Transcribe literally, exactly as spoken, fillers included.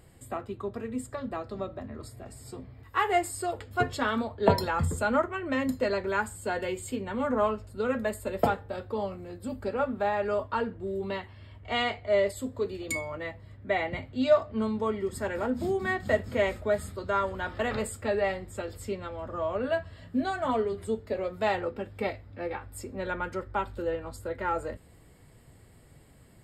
statico preriscaldato va bene lo stesso. Adesso facciamo la glassa. Normalmente la glassa dei cinnamon rolls dovrebbe essere fatta con zucchero a velo, albume e eh, succo di limone. Bene, io non voglio usare l'albume perché questo dà una breve scadenza al cinnamon roll. Non ho lo zucchero a velo perché, ragazzi, nella maggior parte delle nostre case